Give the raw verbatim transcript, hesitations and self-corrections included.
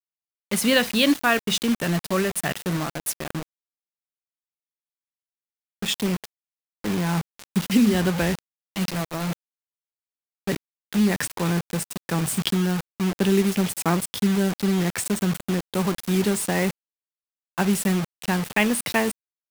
Es wird auf jeden Fall bestimmt eine tolle Zeit für Moritz werden. Bestimmt. Ja, ich bin ja dabei. Ich glaube auch. Weil du merkst gar nicht, dass die ganzen Kinder, und bei der Liebe sind es zwanzig Kinder, du merkst das einfach nicht. Da hat jeder sein, auch wie sein kleiner Freundeskreis,